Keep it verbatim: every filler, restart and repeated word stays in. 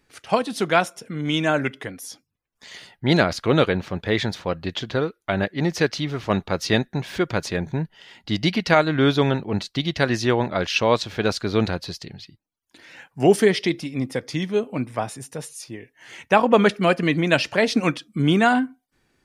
Heute zu Gast Mina Lütkens. Mina ist Gründerin von Patients for Digital, einer Initiative von Patienten für Patienten, die digitale Lösungen und Digitalisierung als Chance für das Gesundheitssystem sieht. Wofür steht die Initiative und was ist das Ziel? Darüber möchten wir heute mit Mina sprechen. Und Mina,